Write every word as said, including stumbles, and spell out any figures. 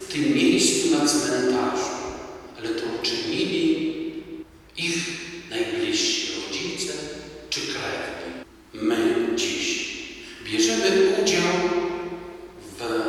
w tym miejscu na cmentarzu, ale to uczynili ich najbliżsi rodzice czy krewni. My dziś bierzemy udział w